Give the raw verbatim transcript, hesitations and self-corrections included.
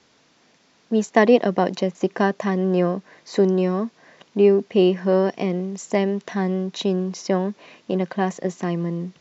we studied about Jessica Tan Soon Neo, Liu Peihe and Sam Tan Chin Siong in the class assignment